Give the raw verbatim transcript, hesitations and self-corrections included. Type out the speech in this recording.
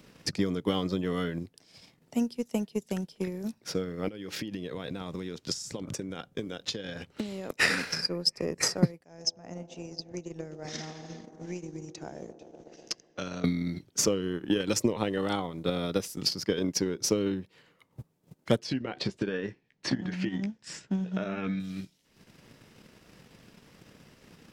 particularly on the grounds on your own. Thank you, thank you, thank you. So I know you're feeling it right now, the way you're just slumped in that in that chair. Yeah, I'm exhausted. Sorry, guys, my energy is really low right now. I'm really, really tired. Um. So yeah, let's not hang around. Uh, let's let's just get into it. So, had two matches today, two mm-hmm. defeats. Mm-hmm. Um.